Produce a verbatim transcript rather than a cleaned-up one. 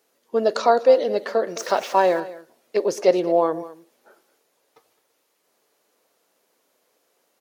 When the carpet and the curtains caught fire, it was getting warm.